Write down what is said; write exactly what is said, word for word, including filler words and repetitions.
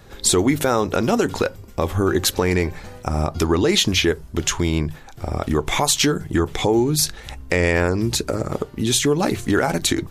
So we found another clip of her explaining uh, the relationship between uh, your posture, your pose, and uh, just your life, your attitude.